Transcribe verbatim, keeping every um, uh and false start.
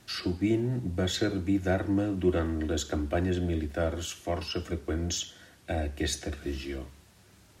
Sovint va servir d'arma durant les campanyes militars força freqüents a aquesta regió.